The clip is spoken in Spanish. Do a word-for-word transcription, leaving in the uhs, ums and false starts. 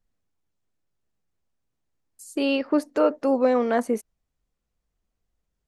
Sí, justo tuve una sesión